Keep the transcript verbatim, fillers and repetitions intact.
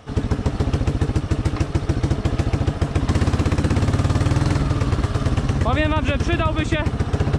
Powiem wam, że przydałby się